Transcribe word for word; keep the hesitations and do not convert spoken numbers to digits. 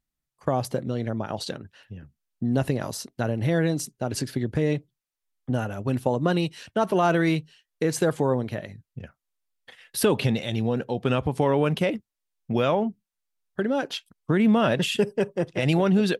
cross that millionaire milestone. Yeah. Nothing else, not inheritance, not a six figure pay, not a windfall of money, not the lottery. It's their four oh one k. Yeah. So can anyone open up a four oh one k? Well, pretty much, pretty much anyone who's